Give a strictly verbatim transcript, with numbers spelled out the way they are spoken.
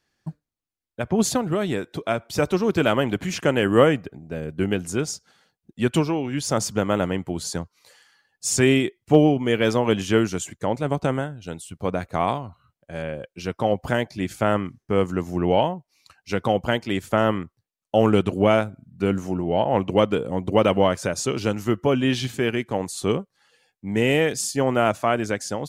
La position de Roy, il a, a, ça a toujours été la même. Depuis que je connais Roy de deux mille dix, il a toujours eu sensiblement la même position. C'est pour mes raisons religieuses, je suis contre l'avortement, je ne suis pas d'accord. Euh, je comprends que les femmes peuvent le vouloir. Je comprends que les femmes ont le droit de le vouloir, ont le droit, de, ont le droit d'avoir accès à ça. Je ne veux pas légiférer contre ça, mais si on a à faire des actions,